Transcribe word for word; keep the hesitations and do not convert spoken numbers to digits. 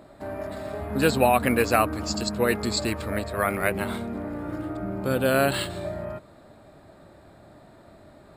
I'm just walking this up. It's just way too steep for me to run right now. But uh,